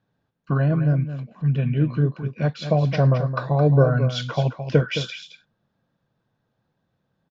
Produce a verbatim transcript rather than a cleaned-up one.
Bram then formed a new group with ex-Fall drummer Carl Burns called Thirst.